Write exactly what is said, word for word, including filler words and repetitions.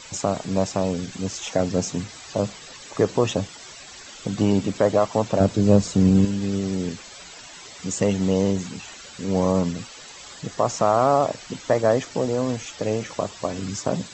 nessa, nessa, nesses casos assim, sabe? Porque, poxa, de, de pegar contratos assim de, de seis meses, um ano, e passar, e pegar e escolher uns três, quatro países, sabe?